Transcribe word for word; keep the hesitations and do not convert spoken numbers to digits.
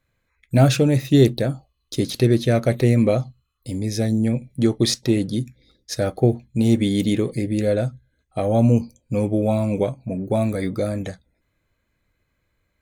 National Theatre kye kitebe ky'akatemba, emizannyo gy'oku siteegi ssaako n'ebiyiriro ebirala awamu n'obuwangwa mu ggwanga Uganda.